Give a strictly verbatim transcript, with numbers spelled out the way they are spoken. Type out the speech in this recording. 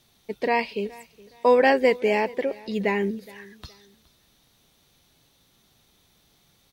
Cortometrajes, obras de teatro y danza.